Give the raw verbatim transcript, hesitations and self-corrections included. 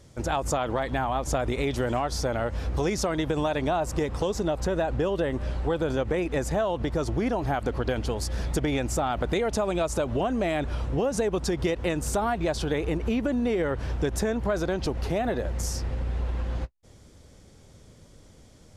It's outside right now, outside the Adrienne Arsht Center. Police aren't even letting us get close enough to that building where the debate is held because we don't have the credentials to be inside. But they are telling us that one man was able to get inside yesterday and even near the ten presidential candidates.